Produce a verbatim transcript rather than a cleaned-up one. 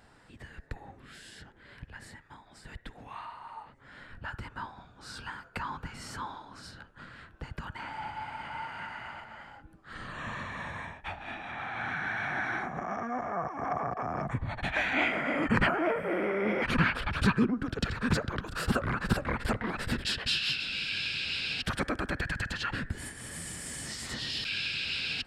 Il pousse la sémence de toi, la démence, l'incandescence des tonnerres.